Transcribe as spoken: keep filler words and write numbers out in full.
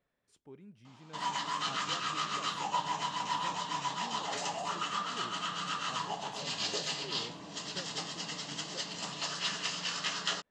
por indígenas até a publicação da